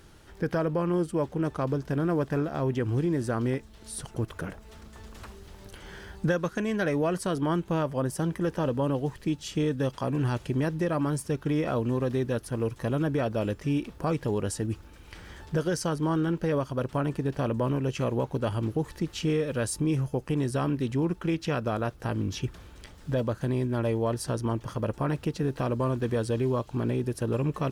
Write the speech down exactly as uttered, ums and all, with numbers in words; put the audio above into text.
د طالبانو ځواکونه کابل ته ننوتل او جمهوریت نظام سقوط کړ. د بخښنې نړیوال سازمان په افغانستان کې له طالبانو غوښتي چې د قانون حاکمیت د رامنځته کړي او نور د څلور کلنه بې عدالتي پای ته ورسوي. دغه سازمان نن په یو خبرپاڼه کې د طالبانو له چارواکو د هم غوښتي چې رسمي حقوقي نظام د جوړ کړي چې عدالت تامین شي. د بخښنې نړیوال سازمان په خبرپاڼه کې چې د طالبانو د بیا ځلي واکمنۍ د څلورم کال